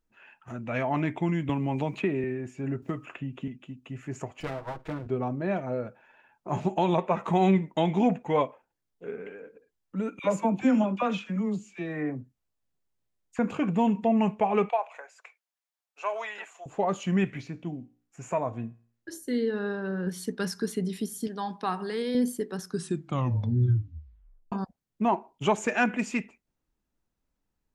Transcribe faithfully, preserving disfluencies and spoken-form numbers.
Hein, d'ailleurs, on est connu dans le monde entier et c'est le peuple qui, qui, qui, qui fait sortir un requin de la mer euh, en, en l'attaquant en, en groupe, quoi. Euh, le- la La santé santé mentale mentale chez chez nous, nous, c'est c'est un truc dont on ne parle pas presque. Genre, oui, il faut, faut assumer, puis c'est tout. C'est ça la vie. c'est euh, c'est parce que c'est difficile d'en parler, c'est parce que c'est tabou. Non, genre, c'est implicite.